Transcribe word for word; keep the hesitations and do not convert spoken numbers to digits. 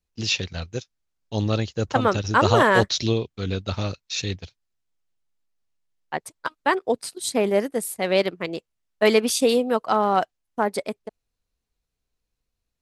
şeylerdir. Onlarınki de tam Tamam tersi daha ama otlu, böyle daha şeydir. zaten ben otlu şeyleri de severim. Hani öyle bir şeyim yok. Aa, sadece et